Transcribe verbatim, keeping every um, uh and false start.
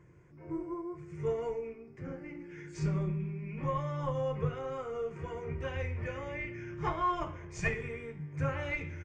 不放低，什麼不放低，佢可徹底。